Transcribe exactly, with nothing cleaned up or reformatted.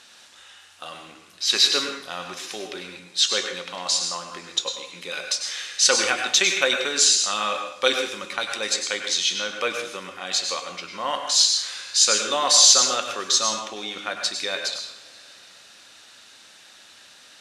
um, system, uh, with four being scraping a pass and nine being the top you can get. So we have the two papers, uh, both of them are calculated papers, as you know, both of them out of one hundred marks. So last summer, for example, you had to get